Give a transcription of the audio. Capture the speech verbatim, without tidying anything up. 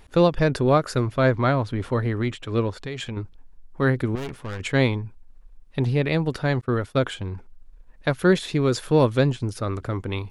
Philip had to walk some five miles before he reached a little station where he could wait for a train, and he had ample time for reflection. At first he was full of vengeance on the company,